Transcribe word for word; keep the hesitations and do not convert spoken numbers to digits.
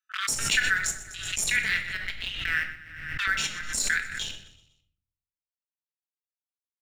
Cross traverse the eastern end of the A M A C, march north stretch.